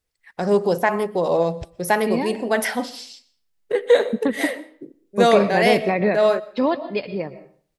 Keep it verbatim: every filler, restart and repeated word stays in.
À, thôi của Sun hay của của Sun hay của Vin không Thế quan trọng. Ok, Rồi, nói quá đẹp là đẹp. được. Rồi, Chốt địa điểm.